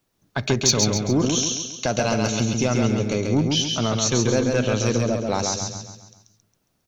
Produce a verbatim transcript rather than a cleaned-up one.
Aquest segon curs quedaran definitivament decaiguts en el seu dret de reserva de plaça.